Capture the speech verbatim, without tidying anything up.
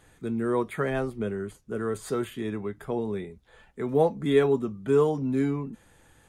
the neurotransmitters that are associated with choline. It won't be able to build new